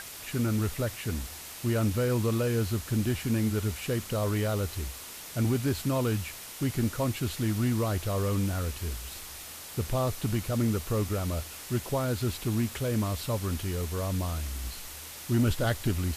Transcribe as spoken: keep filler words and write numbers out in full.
Action and reflection, we unveil the layers of conditioning that have shaped our reality, and with this knowledge, we can consciously rewrite our own narratives. The path to becoming the programmer requires us to reclaim our sovereignty over our minds. We must actively